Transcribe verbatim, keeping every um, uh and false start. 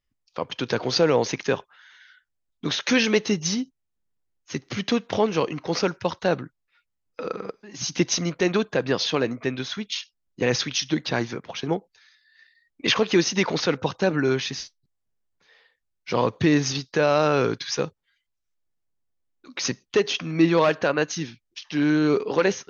Enfin, plutôt ta console en secteur. Donc, ce que je m'étais dit, c'est plutôt de prendre genre une console portable. Euh, si t'es team Nintendo, t'as bien sûr la Nintendo Switch. Il y a la Switch deux qui arrive prochainement. Mais je crois qu'il y a aussi des consoles portables chez genre P S Vita, euh, tout ça. Donc c'est peut-être une meilleure alternative. Je te relaisse,